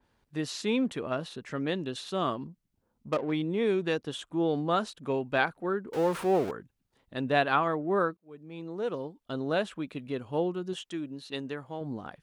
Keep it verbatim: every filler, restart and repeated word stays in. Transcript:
This seemed to us a tremendous sum, but we knew that the school must go backward or forward, and that our work would mean little unless we could get hold of the students in their home life.